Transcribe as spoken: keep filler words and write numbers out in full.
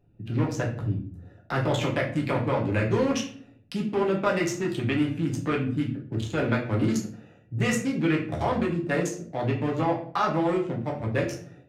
C'est toujours ça de prix. Intention tactique encore de la gauche, qui, pour ne pas laisser ce bénéfice politique aux seuls macronistes, décide de les prendre de vitesse en déposant avant eux son propre texte,